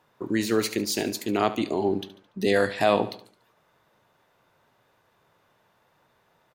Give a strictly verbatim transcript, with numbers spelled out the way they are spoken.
Resource consents cannot be owned, they are held.